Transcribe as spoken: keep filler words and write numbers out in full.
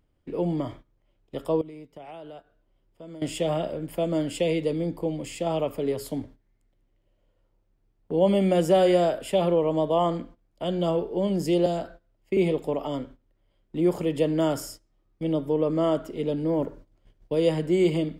الأمة لقوله تعالى فمن شهد, فمن شهد منكم الشهر فليصمه. ومن مزايا شهر رمضان أنه أنزل فيه القرآن ليخرج الناس من الظلمات إلى النور ويهديهم